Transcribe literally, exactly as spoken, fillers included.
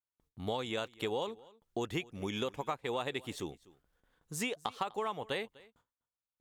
মই ইয়াত কেৱল অধিক মূল্য থকা সেৱাহে দেখিছোঁ, যি আশা কৰা মতে